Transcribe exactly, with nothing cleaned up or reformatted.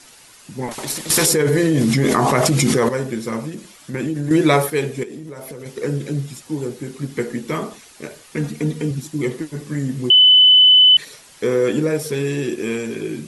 Bon, il s'est servi du- en partie du travail de Xavi, mais il- lui, il l'a fait, du- il l'a fait avec un, un discours un peu plus percutant, un, un- un discours un peu plus. Euh, il a essayé euh,